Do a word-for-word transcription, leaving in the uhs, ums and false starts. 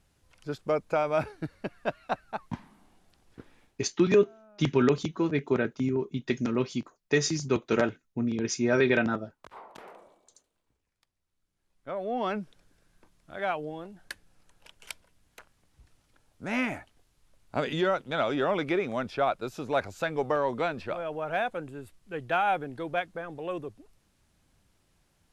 Just about time. Estudio tipológico, decorativo y tecnológico. Tesis doctoral. Universidad de Granada. Got one. I got one. Man, I mean, you're you know you're only getting one shot. This is like a single barrel gunshot. Well, what happens is they dive and go back down below the